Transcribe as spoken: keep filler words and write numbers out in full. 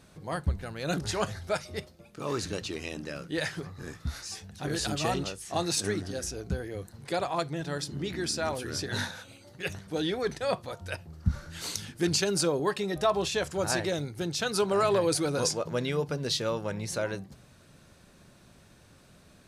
Mark Montgomery, and I'm joined by... You've always got your hand out. Yeah. I'm, I'm on, on the street, yes, uh, there you go. Got to augment our meager salaries right. here. Well, you would know about that. Vincenzo, working a double shift once Hi. again. Vincenzo Morello Hi. is with us. When you opened the show, when you started